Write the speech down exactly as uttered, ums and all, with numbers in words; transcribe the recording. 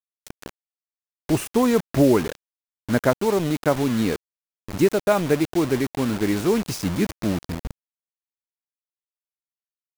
пустое поле, на котором никого нет. Где-то там далеко-далеко на горизонте сидит Путин.